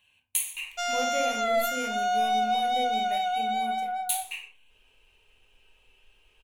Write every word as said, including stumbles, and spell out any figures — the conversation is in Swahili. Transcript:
Moja ya nusu ya milioni moja ni laki moja.